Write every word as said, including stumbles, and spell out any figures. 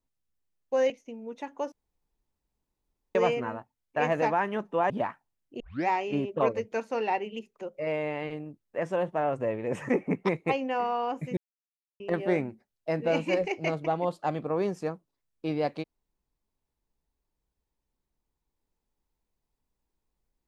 puede ir sin muchas cosas. No llevas nada. Traje Exacto. de baño, toalla. Y, y, y protector solar y listo. Eh, eso es para los débiles. Ay, no. Sí, sí, en yo. fin, entonces nos vamos a mi provincia y de aquí